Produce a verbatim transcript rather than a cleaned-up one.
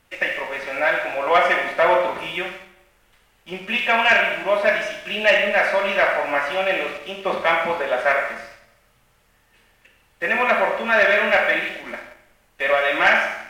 y profesional como lo hace Gustavo Trujillo, implica una rigurosa disciplina y una sólida formación en los distintos campos de las artes. Tenemos la fortuna de ver una película, pero además